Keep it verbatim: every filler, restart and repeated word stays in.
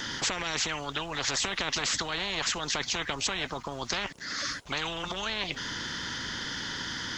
consommation d'eau. C'est sûr, quand le citoyen il reçoit une facture comme ça, il n'est pas content. Mais au moins,